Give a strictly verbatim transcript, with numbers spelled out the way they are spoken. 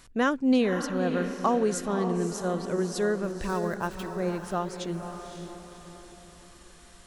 Mountaineers, however, always find in themselves a reserve of power after great exhaustion.